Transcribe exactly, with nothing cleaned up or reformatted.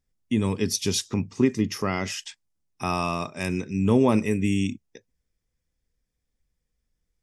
you know, it's just completely trashed, uh, and no one in the